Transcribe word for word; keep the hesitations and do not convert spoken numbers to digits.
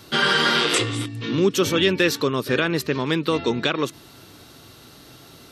Muchos oyentes conocerán este momento con Carlos